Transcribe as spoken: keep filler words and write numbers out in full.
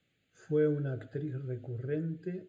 Fue una actriz recurrente